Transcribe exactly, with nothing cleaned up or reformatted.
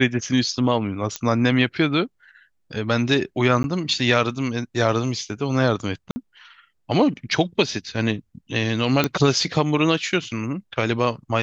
kredisini üstüme almıyorum. Aslında annem yapıyordu. E, ben de uyandım işte yardım yardım istedi, ona yardım ettim. Ama çok basit. Hani e, normal klasik hamurunu açıyorsun bunun. Galiba